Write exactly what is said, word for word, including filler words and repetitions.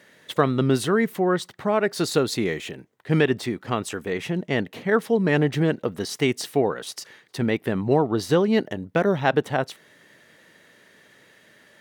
From the Missouri Forest Products Association, committed to conservation and careful management of the state's forests to make them more resilient and better habitats.